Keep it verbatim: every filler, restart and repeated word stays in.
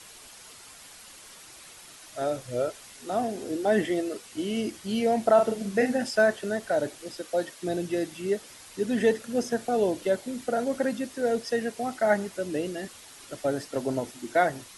Aham. Não, imagino. E, e é um prato bem versátil, né, cara? Que você pode comer no dia a dia. E do jeito que você falou, que é com frango, eu acredito eu que seja com a carne também, né? Pra fazer estrogonofe de carne.